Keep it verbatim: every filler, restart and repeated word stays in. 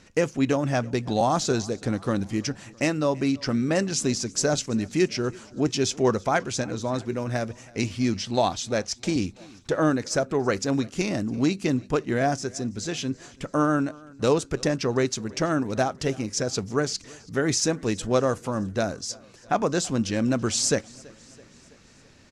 if we don't have big losses that can occur in the future, and they'll be tremendously successful in the future, which is four to five percent, as long as we don't have a huge loss. So that's key to earn acceptable rates. And we can. We can put your assets in position to earn those potential rates of return without taking excessive risk. Very simply, it's what our firm does. How about this one, Jim? Number six.